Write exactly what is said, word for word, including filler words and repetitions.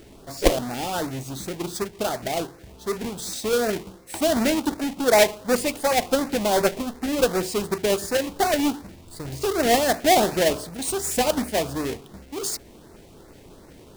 a sua análise, sobre o seu trabalho, sobre o seu fomento cultural. Você que fala tanto mal da cultura, vocês do P S L, tá aí. Você não é, porra, Joyce, você sabe fazer. Isso